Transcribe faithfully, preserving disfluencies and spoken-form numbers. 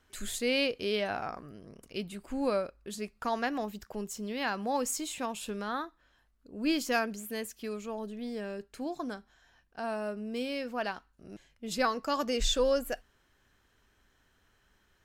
touchée et, euh, et du coup euh, j'ai quand même envie de continuer à... Moi aussi je suis en chemin, oui j'ai un business qui aujourd'hui euh, tourne, euh, mais voilà, j'ai encore des choses